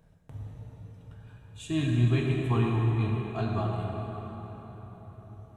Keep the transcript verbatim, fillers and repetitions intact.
She'll be waiting for you in Albania.